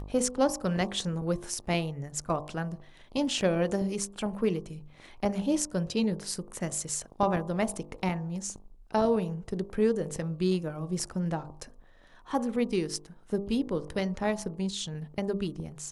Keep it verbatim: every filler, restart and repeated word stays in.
His close connection with Spain and Scotland ensured his tranquility and his continued successes over domestic enemies, owing to the prudence and vigor of his conduct, had reduced the people to entire submission and obedience.